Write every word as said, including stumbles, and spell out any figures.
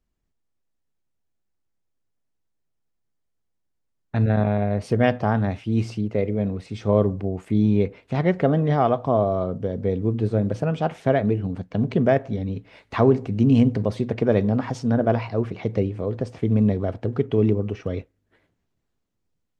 انا سمعت عنها في سي تقريبا وسي شارب، وفي في حاجات كمان ليها علاقه ب- بالويب ديزاين، بس انا مش عارف الفرق بينهم. فانت ممكن بقى ت- يعني تحاول تديني هنت بسيطه كده، لان انا حاسس ان انا بلح قوي في الحته دي، فقلت استفيد منك بقى. فانت ممكن تقول لي برضو شويه.